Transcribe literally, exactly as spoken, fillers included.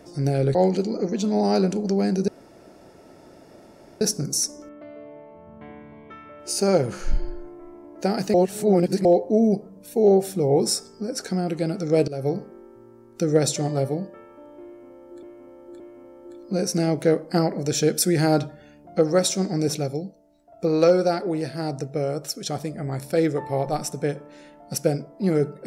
And there, look, old little original island all the way in the distance. So, that I think for all four floors. Let's come out again at the red level, the restaurant level. Let's now go out of the ship. So we had a restaurant on this level. Below that we had the berths, which I think are my favourite part. That's the bit I spent, you know,